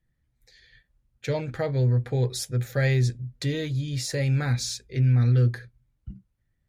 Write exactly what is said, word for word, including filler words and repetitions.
John Prebble reports the phrase "Did ye say mass in my lug?".